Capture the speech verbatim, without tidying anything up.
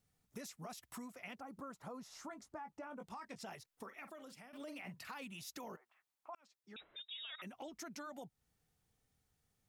This rust-proof anti-burst hose shrinks back down to pocket size for effortless handling and tidy storage. Plus, you're an ultra-durable